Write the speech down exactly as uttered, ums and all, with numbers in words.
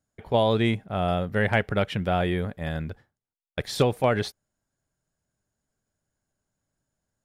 quality, uh, very high production value, and like so far just